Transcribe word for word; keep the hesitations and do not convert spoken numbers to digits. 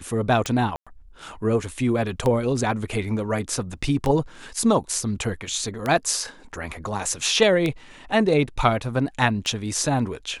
for about an hour, wrote a few editorials advocating the rights of the people, smoked some Turkish cigarettes, drank a glass of sherry, and ate part of an anchovy sandwich.